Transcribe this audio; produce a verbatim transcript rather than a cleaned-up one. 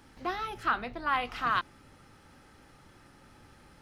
ได้ค่ะไม่เป็นไรค่ะ